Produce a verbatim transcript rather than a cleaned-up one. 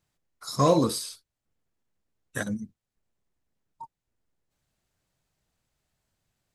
خالص. يعني